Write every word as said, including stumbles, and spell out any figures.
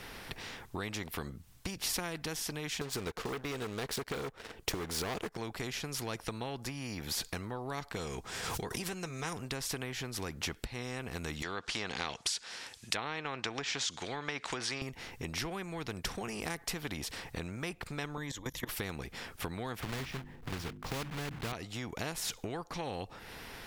ranging from beachside destinations in the Caribbean and Mexico to exotic locations like the Maldives and Morocco, or even the mountain destinations like Japan and the European Alps. Dine on delicious gourmet cuisine, enjoy more than twenty activities, and make memories with your family. For more information, visit club med dot U S or call